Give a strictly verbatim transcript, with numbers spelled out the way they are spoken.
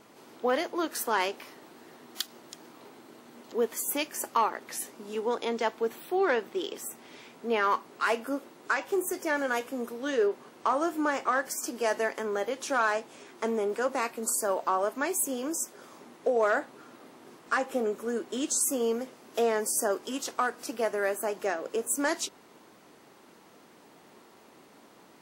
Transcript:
what it looks like with six arcs. You will end up with four of these. Now, I, gl I can sit down and I can glue all of my arcs together and let it dry, and then go back and sew all of my seams, or I can glue each seam and sew each arc together as I go. It's much